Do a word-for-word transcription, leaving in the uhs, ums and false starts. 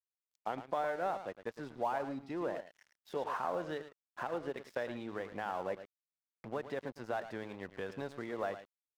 I'm fired up. Like, this is why we do it. So how is it, how is it exciting you right now? Like, what difference is that doing in your business where you're like,